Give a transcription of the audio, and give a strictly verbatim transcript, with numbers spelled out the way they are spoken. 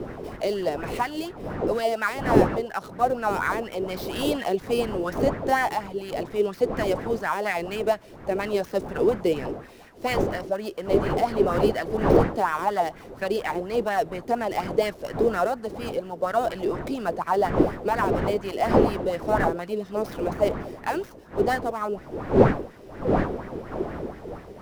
المحلي. ومعانا من اخبارنا عن الناشئين ألفين وستة، اهلي ألفين وستة يفوز على عنابه ثمانية صفر وديا. فاز فريق النادي الاهلي مواليد ألفين وستة على فريق عنابه بثمان اهداف دون رد في المباراه اللي اقيمت على ملعب النادي الاهلي بفرع مدينه نصر مساء امس. وده طبعا